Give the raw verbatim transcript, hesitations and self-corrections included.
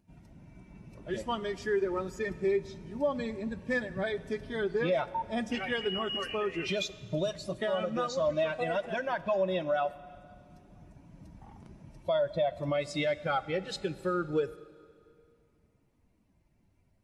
I just want to make sure that we're on the same page. You want me independent, right? Take care of this yeah. and take care of the north exposure. Just blitz the front okay, of this on that. And I, they're not going in, Ralph. Fire attack from I C, I copy. I just conferred with